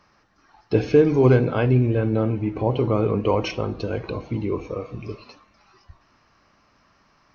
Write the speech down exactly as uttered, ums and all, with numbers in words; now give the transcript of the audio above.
Der Film wurde in einigen Ländern wie Portugal und Deutschland direkt auf Video veröffentlicht.